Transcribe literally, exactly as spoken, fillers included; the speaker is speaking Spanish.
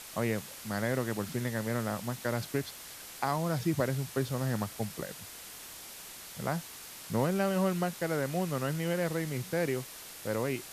Oye, me alegro que por fin le cambiaron la máscara a Scripps. Ahora sí parece un personaje más completo, ¿verdad? No es la mejor máscara del mundo, no es nivel de Rey Mysterio, pero hey,